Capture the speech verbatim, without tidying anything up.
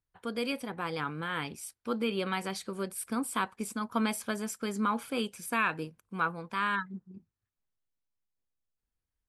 Poderia trabalhar mais? Poderia, mas acho que eu vou descansar, porque senão eu começo a fazer as coisas mal feitas, sabe? Com má vontade.